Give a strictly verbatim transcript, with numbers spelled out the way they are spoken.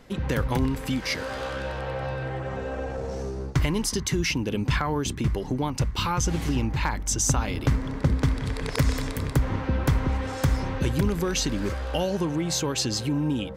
their own future. An institution that empowers people who want to positively impact society. A university with all the resources you need